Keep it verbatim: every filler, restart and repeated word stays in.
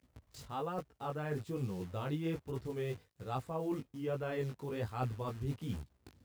সালাত আদায়ের জন্য দাঁড়িয়ে প্রথমে রাফাউল ইয়াদায়েন করে হাত বাঁধবে কি?